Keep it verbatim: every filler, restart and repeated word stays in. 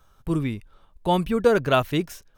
Purvi computer graphics